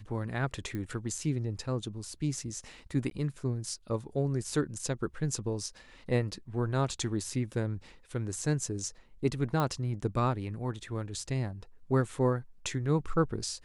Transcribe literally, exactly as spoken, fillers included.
born aptitude for perceiving intelligible species through the influence of only certain separate principles, and were not to receive them from the senses, it would not need the body in order to understand. Wherefore, to no purpose